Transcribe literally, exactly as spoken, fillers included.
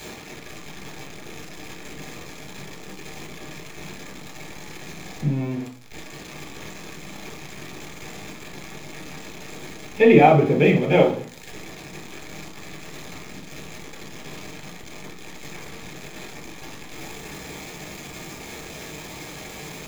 Hum. Ele abre também o anel?